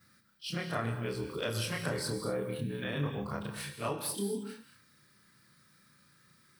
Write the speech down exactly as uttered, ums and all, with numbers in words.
Schmeckt gar nicht mehr so, also schmeckt gar nicht so geil, wie ich ihn in Erinnerung hatte. Glaubst du,